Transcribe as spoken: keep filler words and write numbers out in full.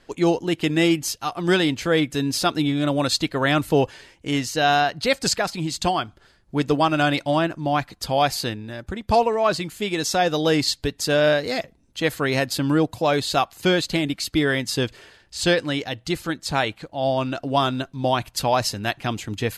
your liquor needs. I'm really intrigued, and something you're going to want to stick around for is uh, Jeff discussing his time with the one and only Iron Mike Tyson. A pretty polarising figure, to say the least, but uh, yeah, Jeffrey had some real close-up, first-hand experience of certainly a different take on one Mike Tyson. That comes from Jeff